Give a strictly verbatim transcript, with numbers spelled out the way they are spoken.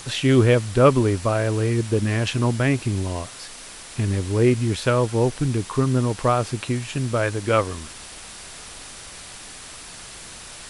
you have doubly violated the national banking laws and have laid yourself open to criminal prosecution by the government.